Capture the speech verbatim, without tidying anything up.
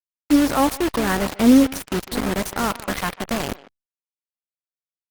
He was also glad of any excuse to let us off for half a day.